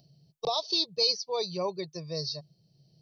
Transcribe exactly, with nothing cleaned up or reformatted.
Buffy Baseball Yogurt Division